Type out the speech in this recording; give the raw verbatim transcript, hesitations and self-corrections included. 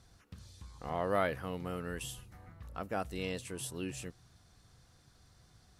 Alright, homeowners, I've got the answer solution.